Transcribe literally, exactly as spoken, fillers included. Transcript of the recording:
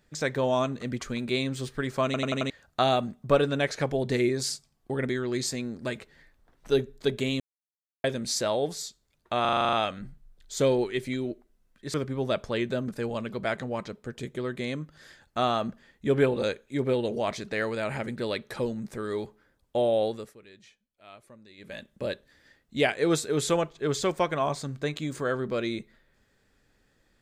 that go on in between games was pretty funny. Um, but in the next couple of days, we're going to be releasing like the the game by themselves. Um, so if you, it's for the people that played them, if they want to go back and watch a particular game, um, you'll be able to you'll be able to watch it there without having to like comb through all the footage uh, from the event. But yeah, it was it was so much it was so fucking awesome. Thank you for everybody